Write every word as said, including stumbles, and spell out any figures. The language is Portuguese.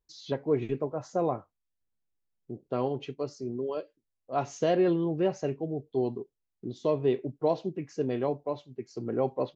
já cogitam cancelar. Então, tipo assim, não é, a série, ele não vê a série como um todo. Ele só vê, o próximo tem que ser melhor, o próximo tem que ser melhor, o próximo